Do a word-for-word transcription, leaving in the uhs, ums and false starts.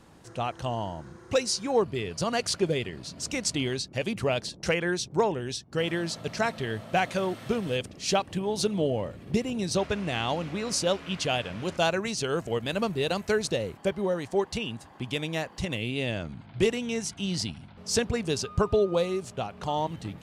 dot com. Place your bids on excavators, skid steers, heavy trucks, trailers, rollers, graders, a tractor, backhoe, boom lift, shop tools, and more. Bidding is open now, and we'll sell each item without a reserve or minimum bid on Thursday, February fourteenth, beginning at ten A M Bidding is easy. Simply visit purple wave dot com to